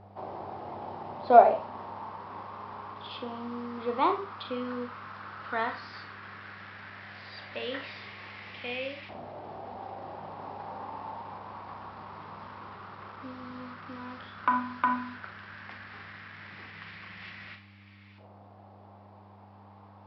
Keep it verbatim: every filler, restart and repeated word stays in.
Sorry. Change event to press space K.